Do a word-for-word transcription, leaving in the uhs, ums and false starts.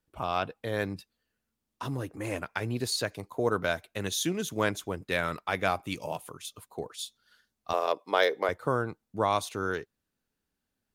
pod, and I'm like, man, I need a second quarterback. And as soon as Wentz went down, I got the offers, of course. Uh, my my current roster